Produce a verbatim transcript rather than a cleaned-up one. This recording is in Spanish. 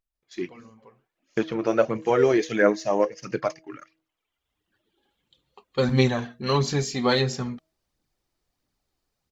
Sí. polvo en polvo. Le echo un montón de ajo en polvo y eso le da un sabor bastante particular. Pues mira, no sé si vayas a